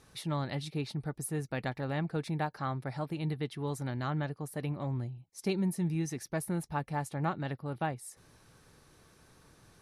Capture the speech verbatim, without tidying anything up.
and education purposes by Dr Lam Coaching dot com for healthy individuals in a non-medical setting only. Statements and views expressed in this podcast are not medical advice.